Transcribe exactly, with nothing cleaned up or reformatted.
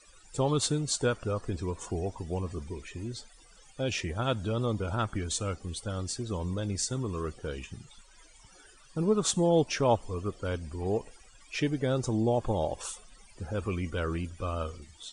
Thomasin stepped up into a fork of one of the bushes, as she had done under happier circumstances on many similar occasions, and with a small chopper that they'd brought, she began to lop off the heavily buried boughs.